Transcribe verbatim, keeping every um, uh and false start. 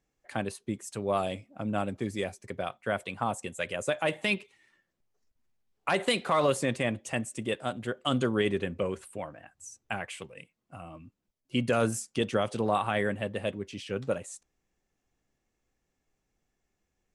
kind of speaks to why I'm not enthusiastic about drafting Hoskins, I guess. I, I think I think Carlos Santana tends to get under, underrated in both formats, actually. Um, he does get drafted a lot higher in head-to-head, which he should, but I